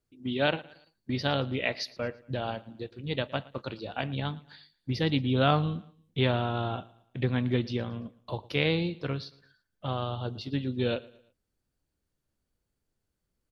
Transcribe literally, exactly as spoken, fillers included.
biar bisa lebih expert dan jatuhnya dapat pekerjaan yang bisa dibilang ya dengan gaji yang oke, okay, terus uh, habis itu juga